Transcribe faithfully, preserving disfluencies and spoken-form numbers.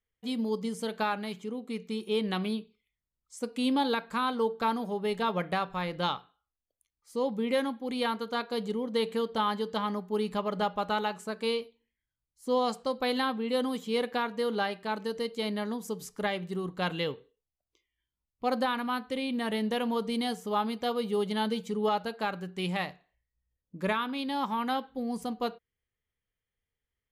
जी मोदी सरकार ने शुरू की ये नवीं स्कीम लखां लोगों को होवेगा वड्डा फायदा। सो वीडियो नूं पूरी अंत तक जरूर देखियो तां जो तुहानूं पूरी खबर का पता लग सके। सो उस तो पहलां वीडियो नूं शेयर कर दिओ, लाइक कर दिओ ते चैनल नूं सबसक्राइब जरूर कर लिओ। प्रधानमंत्री नरेंद्र मोदी ने स्वामित्व योजना की शुरुआत कर दी है। ग्रामीण हुण भू संपत्ति